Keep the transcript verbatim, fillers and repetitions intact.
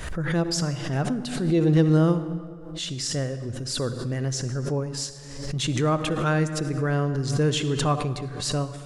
"Perhaps I haven't forgiven him, though," she said with a sort of menace in her voice, and she dropped her eyes to the ground as though she were talking to herself.